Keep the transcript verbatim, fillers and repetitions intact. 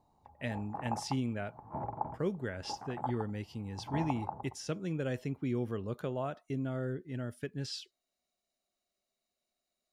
and and seeing that progress that you are making is really, it's something that I think we overlook a lot in our in our fitness